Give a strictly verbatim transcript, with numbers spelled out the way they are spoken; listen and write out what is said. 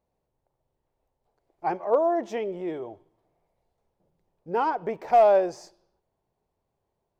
I'm urging you, not because